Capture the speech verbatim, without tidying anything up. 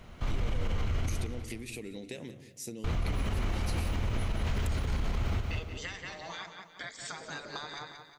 Et justement prévu sur le long terme, ça n'aurait pas été positif. Eh bien, moi, personnellement,